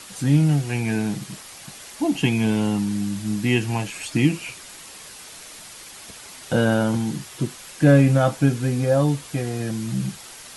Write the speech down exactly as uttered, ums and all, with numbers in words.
Sim, vinha. Pronto, em hum, dias mais festivos. Hum, toquei na A P V L, que é hum,